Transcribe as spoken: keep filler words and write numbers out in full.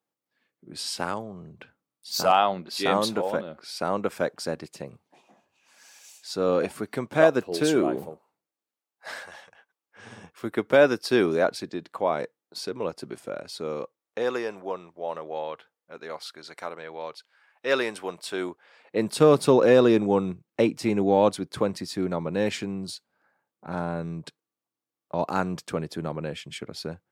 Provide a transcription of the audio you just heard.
It was sound. Sound. Sound, sound effects. Sound effects editing. So if we compare that the two, if we compare the two, they actually did quite similar, to be fair. So Alien won one award at the Oscars, Academy Awards. Aliens won two. In total, Alien won eighteen awards with twenty-two nominations, and or and twenty-two nominations, should I say?